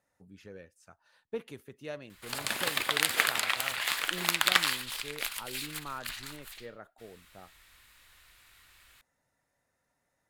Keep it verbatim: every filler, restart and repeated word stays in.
o viceversa, perché effettivamente non sei interessata unicamente all'immagine che racconta.